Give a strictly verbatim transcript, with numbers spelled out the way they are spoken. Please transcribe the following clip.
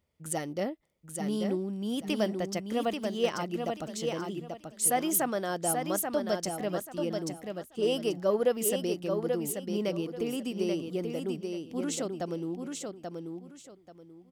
Alexander, ನೀನು ನೀತಿವಂತ ಚಕ್ರವರ್ತಿಯೇ ಆಗಿದ್ದ ಪಕ್ಷದಲ್ಲಿ ಸರಿಸಮನಾದ ಮತ್ತೊಬ್ಬ ಚಕ್ರವರ್ತಿಯನ್ನು ಹೇಗೆ ಗೌರವಿಸಬೇಕೆಂಬುದು ನಿನಗೆ ತಿಳಿದಿದೆ ಎಂದನು ಪುರುಷೋತ್ತಮನು.